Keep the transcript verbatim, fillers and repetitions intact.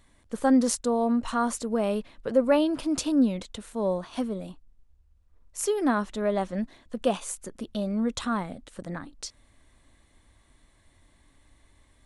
The thunderstorm passed away, but the rain continued to fall heavily. Soon after eleven, the guests at the inn retired for the night.